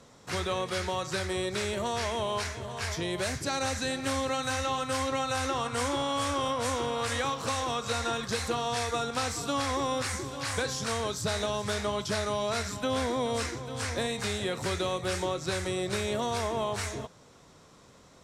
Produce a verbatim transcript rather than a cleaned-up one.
خدا به ما زمینی ها چی بهتر از این نور و للا نور و للا نور یا خازن الکتاب المسنون بشنو سلام نوکر و از دور عیدی خدا به ما زمینی ها